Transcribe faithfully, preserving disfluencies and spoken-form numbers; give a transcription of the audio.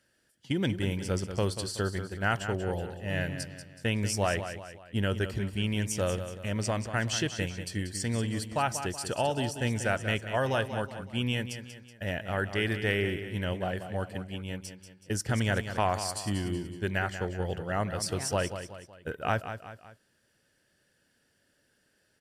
human beings as opposed to serving the natural world, and things like, you know, the convenience of Amazon Prime shipping to single-use plastics to all these things that make our life more convenient and our day-to-day, you know, life more convenient is coming at a cost to the natural world around us. So it's like, I